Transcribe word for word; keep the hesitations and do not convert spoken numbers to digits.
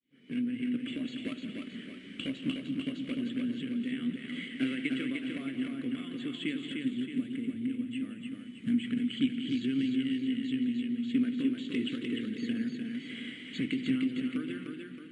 I'm going to hit the plus button. Plus button, plus button is going to zoom down. As I get to about five nautical miles, you'll see it's going to look like a yellow chart. I'm just going to keep zooming in and zooming in. See my boat stays right there in the center. As I get down a little further,